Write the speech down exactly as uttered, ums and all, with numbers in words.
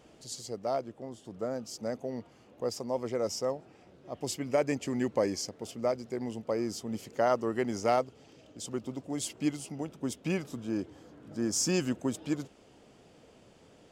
A sociedade, com os estudantes, né, com, com essa nova geração, a possibilidade de a gente unir o país, a possibilidade de termos um país unificado, organizado e, sobretudo, com espíritos muito, com espírito de, de cívico, com espírito